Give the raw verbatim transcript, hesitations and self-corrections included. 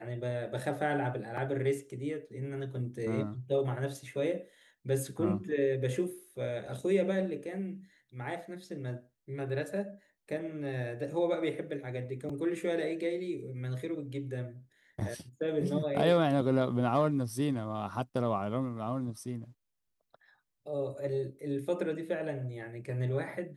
يعني ب- بخاف العب الالعاب الريسك ديت، لان انا كنت ايه اه. متوه مع نفسي شويه. بس اه. كنت آه، بشوف آه، اخويا بقى اللي كان معايا في نفس الم- المدرسه. كان آه، ده هو بقى بيحب الحاجات دي، كان كل شويه الاقيه جاي لي مناخيره بتجيب دم آه، بسبب ان هو ايوه، ايه. احنا كنا بنعود نفسينا، ما حتى لو على الرغم بنعود نفسينا. اه ال- الفتره دي فعلا يعني كان الواحد